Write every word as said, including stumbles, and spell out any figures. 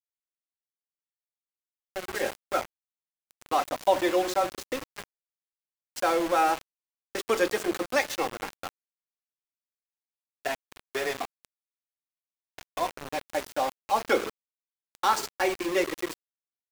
Well, like a Hoddle, so to speak. So uh, this puts a different complexion on the matter. Thank you very much. I'll do. Ask A B negatives